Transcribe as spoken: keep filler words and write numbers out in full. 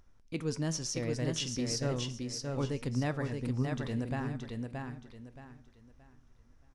It was necessary, it was that, necessary it so, that it should be so, or they could never or have been wounded in the back.